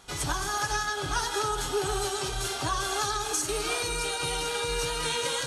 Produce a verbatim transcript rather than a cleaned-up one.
사랑하고픈 당신